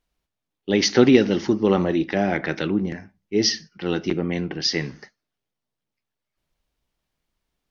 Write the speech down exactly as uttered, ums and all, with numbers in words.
La història del futbol americà a Catalunya és relativament recent.